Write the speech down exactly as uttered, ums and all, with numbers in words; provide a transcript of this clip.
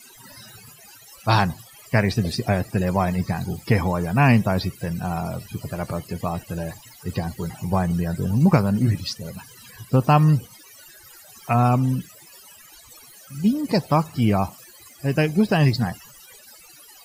vähän kärjistetysti ajattelee vain ikään kuin kehoa ja näin, tai sitten ää, psykoterapeutti, joka ajattelee ikään kuin vain mieltä. Mukaan yhdistelmä. Tota, ähm, minkä takia, tai kysytään ensiksi näin,